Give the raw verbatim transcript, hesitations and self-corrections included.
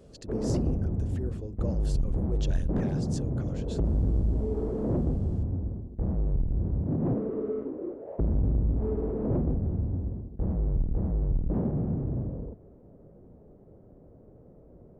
to be seen of the fearful gulfs over which I had passed so cautiously.